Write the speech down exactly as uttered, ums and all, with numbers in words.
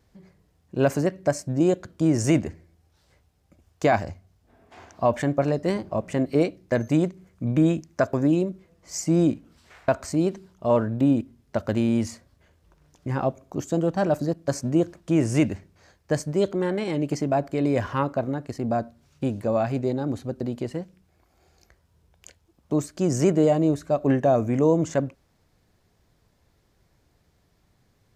लफ्ज़ तस्दीक की ज़िद क्या है? ऑप्शन पढ़ लेते हैं। ऑप्शन ए तरदीद, बी तक़वीम, सी तक़सीद और डी तक़रीज़। यहाँ अब क्वेश्चन जो था लफ्ज़ तस्दीक की ज़िद, तस्दीक माने यानी किसी बात के लिए हाँ करना, किसी बात की गवाही देना मुस्बत तरीके से, तो उसकी ज़िद यानी उसका उल्टा विलोम शब्द